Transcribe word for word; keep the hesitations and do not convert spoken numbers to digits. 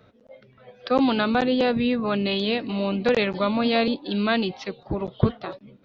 Tom na Mariya biboneye mu ndorerwamo yari imanitse ku rukuta